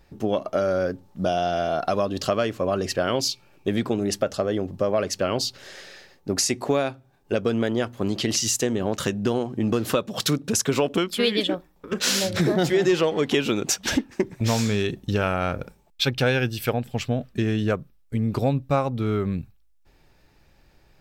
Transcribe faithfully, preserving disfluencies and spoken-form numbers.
Pour euh, bah, avoir du travail, il faut avoir de l'expérience. Mais vu qu'on ne nous laisse pas travailler, on ne peut pas avoir l'expérience. Donc c'est quoi la bonne manière pour niquer le système et rentrer dedans une bonne fois pour toutes, parce que j'en peux plus. Tuer des gens. Tuer des gens, ok, je note. Non, mais il y a... chaque carrière est différente, franchement, et il y a une grande part de...